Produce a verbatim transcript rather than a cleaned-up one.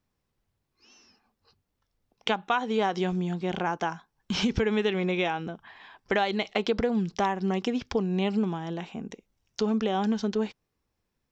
Capaz diga, Dios mío, qué rata. Y pero me termine quedando. Pero hay, hay que preguntar, no hay que disponer nomás de la gente. Tus empleados no son tus